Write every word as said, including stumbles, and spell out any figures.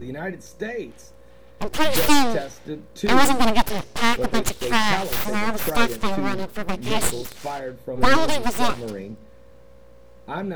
The United States just tested two, but they, they calibrated Trident two missiles fired from a submarine. I'm not